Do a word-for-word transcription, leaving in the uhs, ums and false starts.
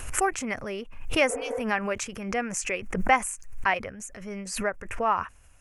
Fortunately, he has nothing on which he can demonstrate the best items of his repertoire.